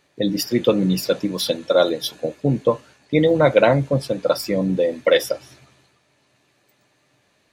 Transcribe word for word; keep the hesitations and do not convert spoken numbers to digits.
El Distrito Administrativo Central en su conjunto tiene una gran concentración de empresas.